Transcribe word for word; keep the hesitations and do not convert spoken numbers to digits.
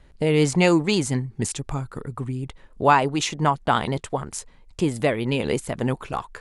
"There is no reason," Mister Parker agreed, "why we should not dine at once. 'Tis very nearly seven o'clock."